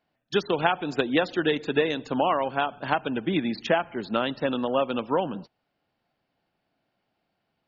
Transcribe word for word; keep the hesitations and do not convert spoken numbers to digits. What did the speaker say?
Just so happens that yesterday, today, and tomorrow ha- happen to be these chapters, nine, ten, and eleven of Romans.